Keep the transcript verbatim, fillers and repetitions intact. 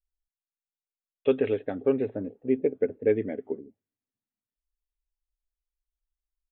Totes les cançons estan escrites per Freddie Mercury.